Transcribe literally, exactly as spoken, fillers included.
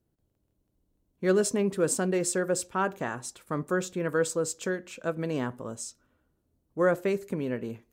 You're listening to a Sunday Service podcast from First Universalist Church of Minneapolis. We're a faith community